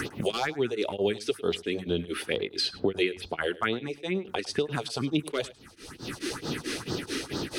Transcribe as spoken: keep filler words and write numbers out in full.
Why were they always the first thing in a new phase? Were they inspired by anything? I still have so many questions.